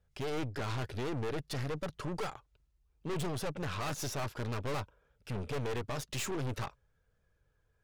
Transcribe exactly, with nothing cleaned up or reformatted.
کہ ایک گاہک نے میرے چہرے پر تھوکا۔ مجھے اسے اپنے ہاتھ سے صاف کرنا پڑا کیونکہ میرے پاس ٹشو نہیں تھا۔